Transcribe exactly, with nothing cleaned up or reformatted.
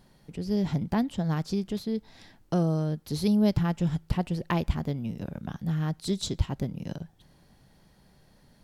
就是很单纯啦，其实就是呃，只是因为他就很他就是爱他的女儿嘛，那他支持他的女儿。